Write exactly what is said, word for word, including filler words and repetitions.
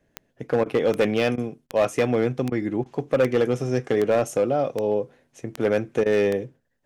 Es como que o tenían o hacían movimientos muy bruscos para que la cosa se descalibrara sola o simplemente